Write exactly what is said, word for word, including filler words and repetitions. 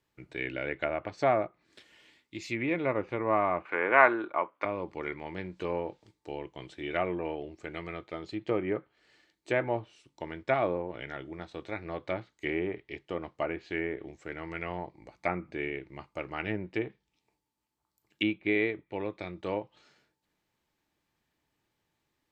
durante la década pasada. Y si bien la Reserva Federal ha optado por el momento por considerarlo un fenómeno transitorio, ya hemos comentado en algunas otras notas que esto nos parece un fenómeno bastante más permanente y que por lo tanto